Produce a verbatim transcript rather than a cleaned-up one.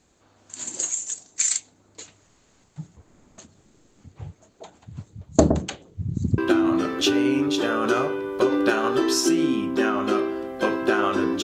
Down, up, change, down, up, up, down, up, C, down, up, up, down, up.